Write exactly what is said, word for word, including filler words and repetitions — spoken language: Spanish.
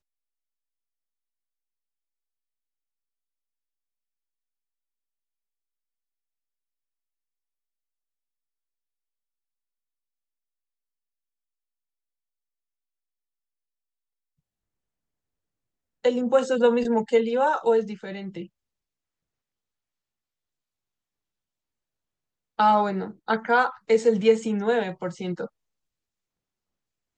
¿El impuesto es lo mismo que el I V A o es diferente? Ah, bueno, acá es el diecinueve por ciento.